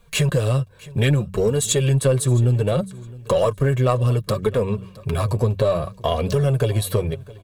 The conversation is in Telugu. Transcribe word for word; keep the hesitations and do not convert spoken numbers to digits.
ముఖ్యంగా నేను బోనస్ చెల్లించాల్సి ఉన్నందున కార్పొరేట్ లాభాలు తగ్గటం నాకు కొంత ఆందోళన కలిగిస్తోంది.